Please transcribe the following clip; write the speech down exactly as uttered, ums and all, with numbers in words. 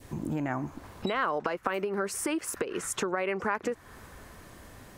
you know. Now, by finding her safe space to write and practice.